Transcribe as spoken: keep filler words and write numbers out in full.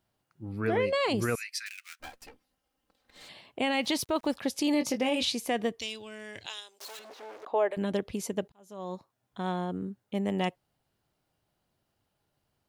really, nice. really excited about that too. And I just spoke with Christina today. She said that they were um, going to record another piece of the puzzle um, in the next